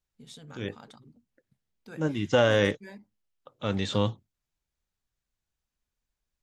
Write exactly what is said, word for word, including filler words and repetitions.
也是蛮对，夸张的。对，那你在，那我觉得，呃，你说，